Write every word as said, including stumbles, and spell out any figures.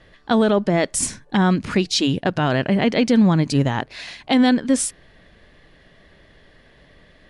a little bit um, preachy about it. I, I, I didn't want to do that. And then this